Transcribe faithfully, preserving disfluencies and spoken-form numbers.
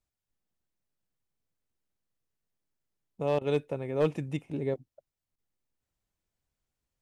اه غلطت انا كده، قلت اديك اللي جاب.